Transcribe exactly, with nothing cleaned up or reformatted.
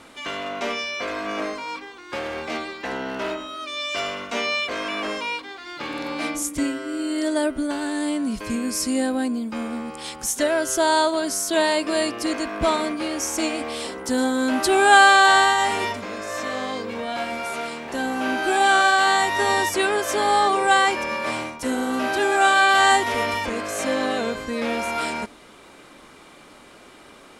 Still are blind if you see a winding road, 'cause there's always straight way to the point you see. Don't try to be so wise, don't cry 'cause you're so right. Don't try to fix your fears.